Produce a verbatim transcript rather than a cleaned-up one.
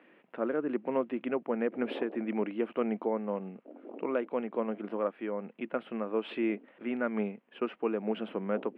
Θα λέγατε λοιπόν ότι εκείνο που ενέπνευσε την δημιουργία αυτών των εικόνων, των λαϊκών εικόνων και λιθογραφιών, ήταν στο να δώσει δύναμη σε όσους πολεμούσαν στο μέτωπο